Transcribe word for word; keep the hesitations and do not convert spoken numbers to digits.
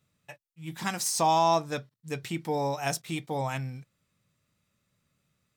you kind of saw the the people as people, and